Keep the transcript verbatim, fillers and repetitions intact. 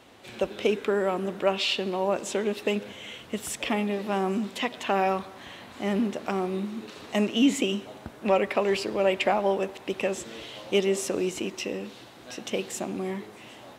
The paper on the brush and all that sort of thing. It's kind of um, tactile and, um, and easy. Watercolors are what I travel with because it is so easy to, to take somewhere.